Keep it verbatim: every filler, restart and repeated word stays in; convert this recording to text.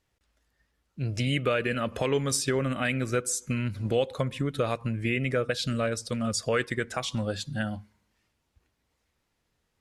Die bei den Apollo-Missionen eingesetzten Bordcomputer hatten weniger Rechenleistung als heutige Taschenrechner.